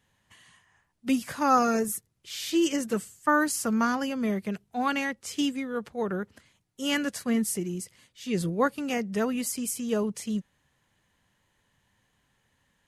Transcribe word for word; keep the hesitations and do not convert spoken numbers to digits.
because she is the first Somali American on-air T V reporter in the Twin Cities. She is working at W C C O T V.